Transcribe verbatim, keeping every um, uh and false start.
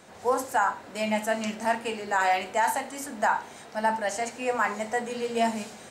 कोर्सचा देण्याचा निर्धार केलेला आहे आणि त्यासाठी सुद्धा मला प्रशासकीय मान्यता दिलेली आहे।